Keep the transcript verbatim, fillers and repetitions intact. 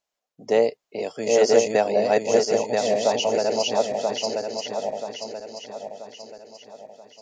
Des et rue Joseph Bernet, réponse et